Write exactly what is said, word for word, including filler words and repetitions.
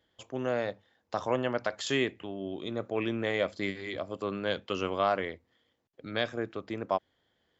ας πούμε, τα χρόνια μεταξύ του είναι πολύ νέοι αυτοί, αυτό το, το ζευγάρι, μέχρι το ότι είναι